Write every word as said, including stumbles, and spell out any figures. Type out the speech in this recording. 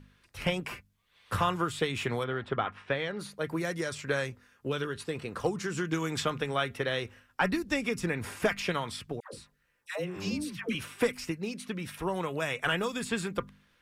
tank conversation, whether it's about fans like we had yesterday, whether it's thinking coaches are doing something like today. I do think it's an infection on sports. It needs to be fixed. It needs to be thrown away. And I know this isn't the